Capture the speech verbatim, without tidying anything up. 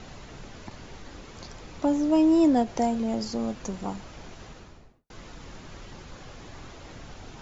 позвони наталья зотова